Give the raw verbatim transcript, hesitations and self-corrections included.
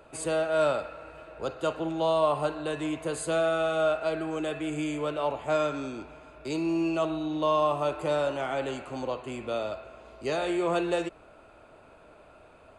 نساء واتقوا الله الذي تساءلون به والأرحام إن الله كان عليكم رقيبا يا أيها الذين